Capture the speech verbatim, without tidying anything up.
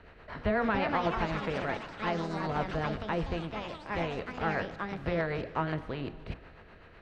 They're my all-time favorite. I love them. I think they are very, honestly